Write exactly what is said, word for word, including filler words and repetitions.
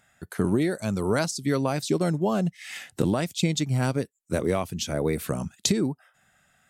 your career, and the rest of your life. So you'll learn, one, the life-changing habit that we often shy away from. Two,